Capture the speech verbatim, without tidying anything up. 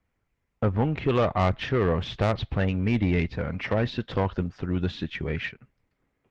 Avuncular Arturo starts playing mediator and tries to talk them through the situation.